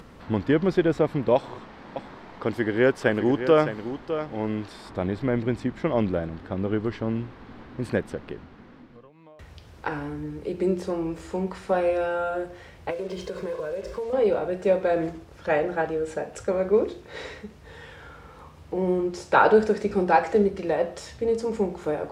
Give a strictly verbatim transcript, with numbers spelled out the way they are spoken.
montiert man sich das auf dem Dach, konfiguriert seinen Router, seinen Router und dann ist man im Prinzip schon online und kann darüber schon ins Netzwerk gehen. Ähm, ich bin zum Funkfeuer eigentlich durch meine Arbeit gekommen. Ich arbeite ja beim Freien Radio Salzkammergut. Und dadurch, durch die Kontakte mit den Leuten, bin ich zum Funkfeuer gekommen.